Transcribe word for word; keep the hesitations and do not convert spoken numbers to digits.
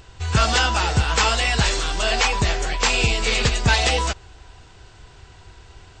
I'm about to holler like my money's never ending.